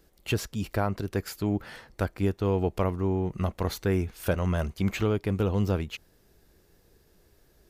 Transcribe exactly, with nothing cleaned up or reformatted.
českých country textů, tak je to opravdu naprostý fenomén. Tím člověkem byl Honza Vích.